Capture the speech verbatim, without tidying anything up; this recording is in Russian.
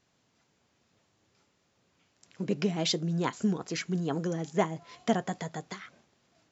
убегаешь от меня смотришь мне в глаза тарататата